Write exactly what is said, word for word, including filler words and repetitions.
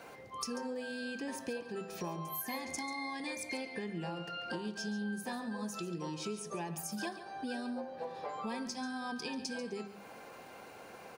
Two little speckled frogs sat on a speckled log, eating some most delicious grubs, yum yum. One jumped into the